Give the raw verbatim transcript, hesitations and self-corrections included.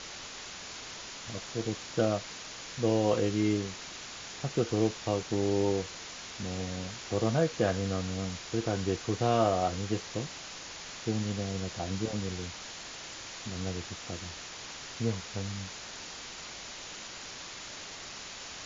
앞으로 진짜 너 애기 학교 졸업하고 뭐 결혼할 때 아니면은 거의 다 이제 조사 아니겠어? 좋은 일이 아니라 다 안 좋은 일로 만나게 될까 봐. 그냥 좀